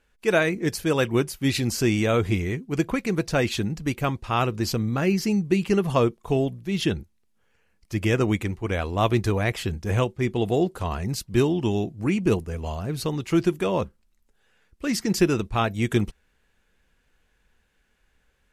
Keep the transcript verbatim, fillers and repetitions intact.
G'day, it's Phil Edwards, Vision C E O here, with a quick invitation to become part of this amazing beacon of hope called Vision. Together we can put our love into action to help people of all kinds build or rebuild their lives on the truth of God. Please consider the part you can play.